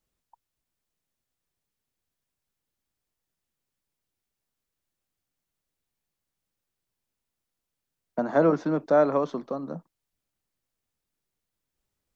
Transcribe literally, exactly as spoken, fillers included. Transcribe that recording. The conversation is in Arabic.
كان حلو الفيلم بتاع الهوى سلطان ده.